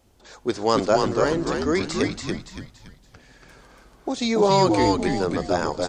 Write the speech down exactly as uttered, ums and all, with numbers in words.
with wonder and ran to greet him. What are you arguing with them about?